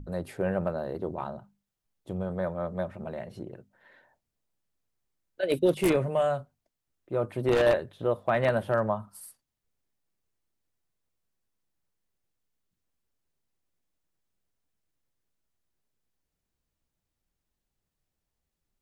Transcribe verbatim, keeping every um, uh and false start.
那群什么的也就完了，就没有没有没有没有什么联系了。那你过去有什么比较直接值得怀念的事儿吗？